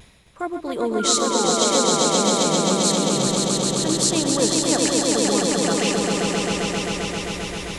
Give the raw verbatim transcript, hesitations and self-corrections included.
Probably only seven or ten in the same way we have one production.